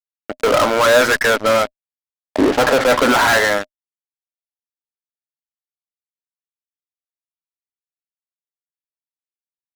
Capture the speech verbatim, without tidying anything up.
بتبقى مميزة كده، اللي هو تبقي فاكرة فيها كل حاجة يعني.